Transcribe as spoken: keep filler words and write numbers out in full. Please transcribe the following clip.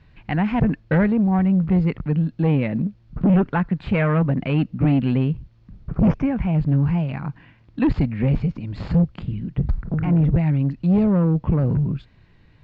and I had an early morning visit with Lynn, who looked like a cherub and ate greedily. He still has no hair. Lucy dresses him so cute, and he's wearing year-old clothes.